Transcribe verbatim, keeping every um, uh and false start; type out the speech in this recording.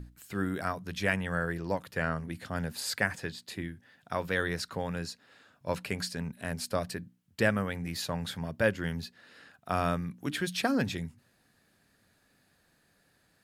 throughout the January lockdown, we kind of scattered to our various corners of Kingston and started demoing these songs from our bedrooms, um, which was challenging.